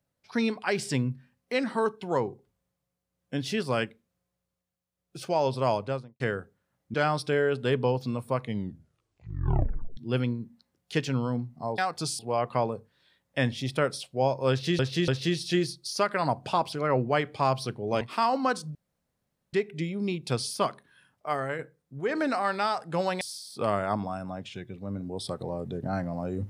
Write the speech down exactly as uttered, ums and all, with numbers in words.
cream icing in her throat. And she's like, swallows it all, doesn't care. Downstairs, they both in the fucking living kitchen room. I'll out to what I'll call it. And she starts swallowing. She's she's she's she's sucking on a popsicle, like a white popsicle. Like, how much dick do you need to suck? All right, women are not going. Sorry, I'm lying like shit because women will suck a lot of dick. I ain't gonna lie to you.